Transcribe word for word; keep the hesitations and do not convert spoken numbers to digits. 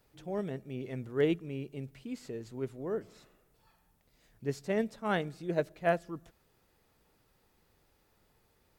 torment me and break me in pieces with words. This ten times you have cast reproach